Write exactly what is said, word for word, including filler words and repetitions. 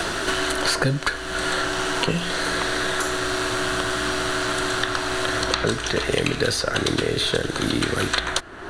script. Okay, alt images animation event.